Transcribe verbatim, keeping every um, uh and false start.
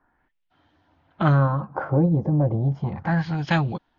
嗯，可以这么理解，但是在我